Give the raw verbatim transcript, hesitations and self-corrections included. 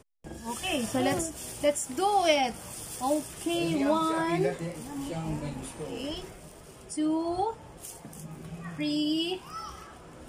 Okay, so let's let's do it. Okay, one, okay, two, three,